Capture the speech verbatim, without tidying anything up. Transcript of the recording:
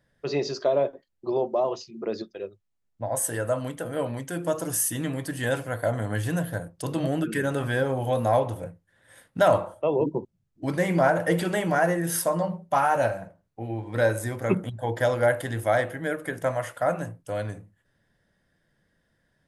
assim, esses caras global, assim, do Brasil, tá ligado? Nossa, ia dar muito, meu, muito patrocínio, muito dinheiro pra cá, meu. Imagina, cara. Todo mundo Uhum. querendo ver o Ronaldo, velho. Não, Tá louco. o Neymar, é que o Neymar ele só não para o Brasil pra, em qualquer lugar que ele vai. Primeiro porque ele tá machucado, né? Então ele